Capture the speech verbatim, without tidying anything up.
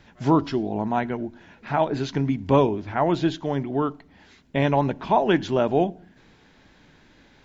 virtual? Am I go? How is this going to be both? How is this going to work? And on the college level,